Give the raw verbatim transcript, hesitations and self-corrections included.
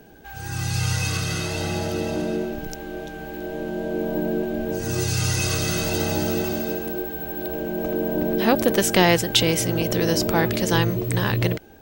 I hope that this guy isn't chasing me through this part because I'm not gonna